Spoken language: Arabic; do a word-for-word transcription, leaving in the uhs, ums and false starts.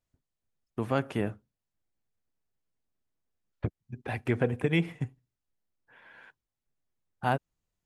سلوفاكيا. انت هتجيبها لي تاني؟ هات.